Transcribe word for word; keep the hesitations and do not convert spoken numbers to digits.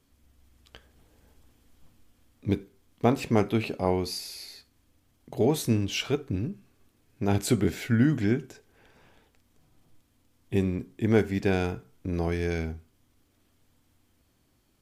Mit manchmal durchaus großen Schritten, nahezu beflügelt, in immer wieder neue